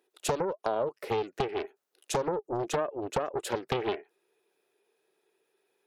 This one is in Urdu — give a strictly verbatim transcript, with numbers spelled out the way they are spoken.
چلو آؤ کھیلتے ہیں، چلو اونچا اونچا اچھلتے ہیں۔